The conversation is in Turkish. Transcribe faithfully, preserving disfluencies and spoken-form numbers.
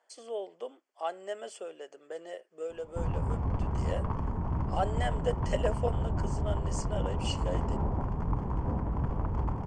rahatsız oldum. Anneme söyledim beni böyle böyle öptü diye. Annem de telefonla kızın annesini arayıp şikayet etti.